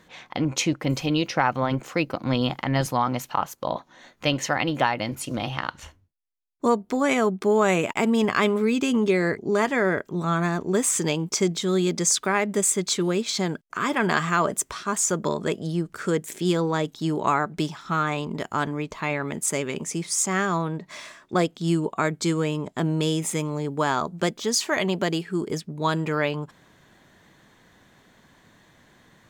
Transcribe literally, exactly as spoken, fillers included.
and to continue traveling frequently and as long as possible. Thanks for any guidance you may have. Well, boy, oh boy. I mean, I'm reading your letter, Lana, listening to Julia describe the situation. I don't know how it's possible that you could feel like you are behind on retirement savings. You sound like you are doing amazingly well. But just for anybody who is wondering,